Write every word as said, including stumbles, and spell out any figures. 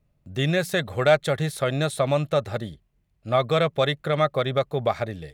ଦିନେ ସେ ଘୋଡ଼ା ଚଢ଼ି ସୈନ୍ୟସମନ୍ତ ଧରି, ନଗର ପରିକ୍ରମା କରିବାକୁ ବାହାରିଲେ ।